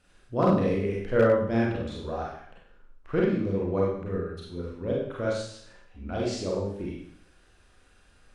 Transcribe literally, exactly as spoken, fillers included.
One day a pair of bantams arrived, pretty little white birds with red crests and nice yellow feet.